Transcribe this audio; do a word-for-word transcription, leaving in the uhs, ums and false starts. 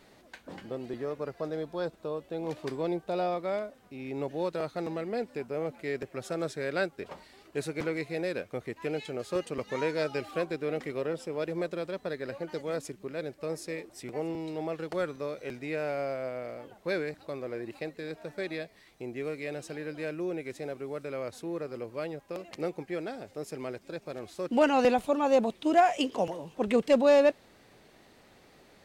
donde yo corresponde a mi puesto, tengo un furgón instalado acá y no puedo trabajar normalmente, tenemos que desplazarnos hacia adelante. ¿Eso qué es lo que genera? Congestión entre nosotros, los colegas del frente tuvieron que correrse varios metros atrás para que la gente pueda circular. Entonces, según no mal recuerdo, el día jueves, cuando la dirigente de esta feria indicó que iban a salir el día lunes, que se iban a preocupar de la basura, de los baños, todo, no han cumplido nada. Entonces el malestar es para nosotros. Bueno, de la forma de postura, incómodo, porque usted puede ver